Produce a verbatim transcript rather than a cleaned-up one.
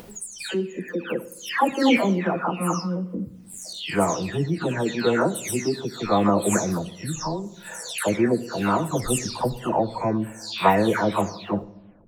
Hat sie nicht eigentlich auch machen müssen. Ja, und hier sieht man halt wieder, ne? Hier geht es sogar mal um ein Massivhaus, bei dem es danach noch wirklich Kosten aufkommen, weil einfach noch